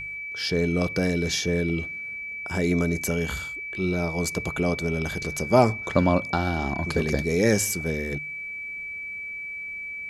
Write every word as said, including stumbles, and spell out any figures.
השאלות האלה של האם אני צריך לארוז את הפקלאות וללכת לצבא. כלומר, אה, אוקיי. ולהתגייס ו...